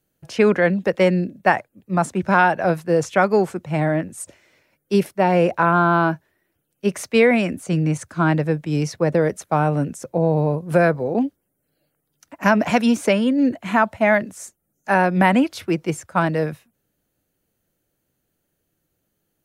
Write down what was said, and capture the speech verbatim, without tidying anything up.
children, but then that must be part of the struggle for parents if they are experiencing this kind of abuse, whether it's violence or verbal. Um, have you seen how parents uh, manage with this kind of